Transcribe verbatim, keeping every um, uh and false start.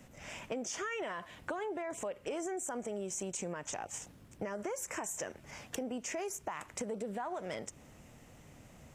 In China, going barefoot isn't something you see too much of. Now, this custom can be traced back to the development